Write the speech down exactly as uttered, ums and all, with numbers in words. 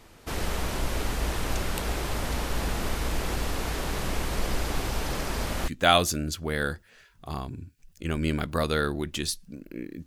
two thousands where, um, you know, me and my brother would just